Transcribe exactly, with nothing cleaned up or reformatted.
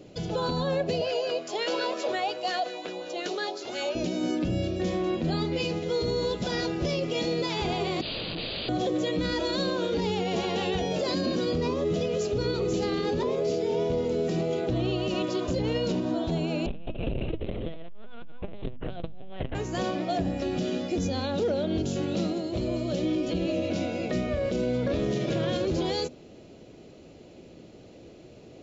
For me, too much makeup, too much hair. Don't be fooled by thinking that you're not all there. Don't let these false eyelashes lead you to believe. Cause I look, cause I run true indeed.